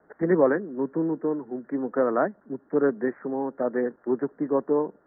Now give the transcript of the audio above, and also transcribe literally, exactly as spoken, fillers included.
তিনি বলেন, নতুন নতুন হুমকি মোকাবেলায় উত্তরের দেশসমূহ তাদের প্রযুক্তিগত